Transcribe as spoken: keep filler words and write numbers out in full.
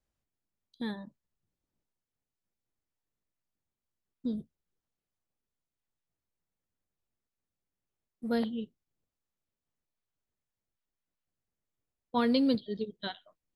हाँ। हम्म। वही। मॉर्निंग में जल्दी उठा लो।